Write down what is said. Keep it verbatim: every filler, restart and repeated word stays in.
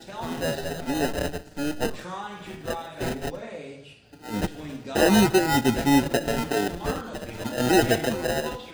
telling us that we're trying to drive a wedge between God and the people.